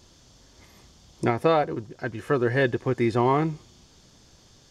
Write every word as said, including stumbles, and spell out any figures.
Now I thought it would, I'd be further ahead to put these on,